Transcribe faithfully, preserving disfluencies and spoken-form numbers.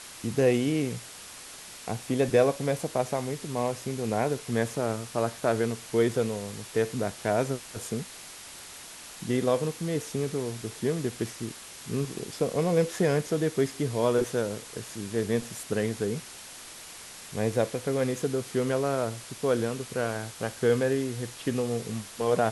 E daí a filha dela começa a passar muito mal assim do nada, começa a falar que tá vendo coisa no, no teto da casa, assim. E aí logo no comecinho do, do filme, depois que. não- só- Eu não lembro se é antes ou depois que rola essa- esses eventos estranhos aí. Mas a protagonista do filme, ela fica olhando pra, pra câmera e repetindo um- uma oração